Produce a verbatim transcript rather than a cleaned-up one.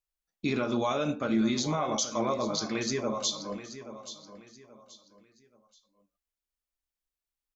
i graduada en periodisme a l'Escola de l'Església de Barcelona.